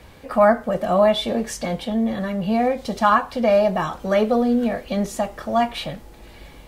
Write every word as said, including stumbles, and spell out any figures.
Corp with O S U Extension, and I'm here to talk today about labeling your insect collection.